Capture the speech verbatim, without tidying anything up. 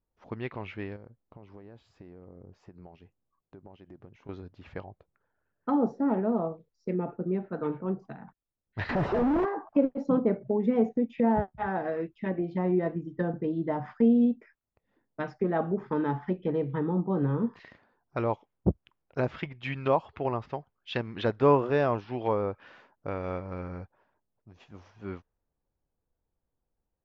Premier, quand je vais, euh, quand je voyage, c'est euh, c'est de manger, de manger des bonnes choses différentes. Oh, ça alors, c'est ma première fois d'entendre ça. Et là, quels sont tes projets? Est-ce que tu as, euh, tu as déjà eu à visiter un pays d'Afrique? Parce que la bouffe en Afrique, elle est vraiment bonne, hein? Alors, l'Afrique du Nord pour l'instant, j'aime, j'adorerais un jour euh, euh, v- v-